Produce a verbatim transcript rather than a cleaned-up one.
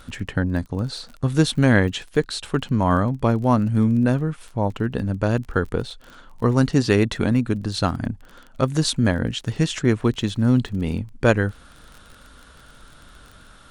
returned Nicholas, of this marriage fixed for tomorrow by one who never faltered in a bad purpose, or lent his aid to any good design, of this marriage, the history of which is known to me better